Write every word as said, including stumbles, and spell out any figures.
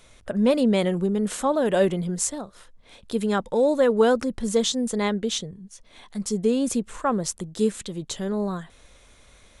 But many men and women followed Odin himself, giving up all their worldly possessions and ambitions, and to these he promised the gift of eternal life.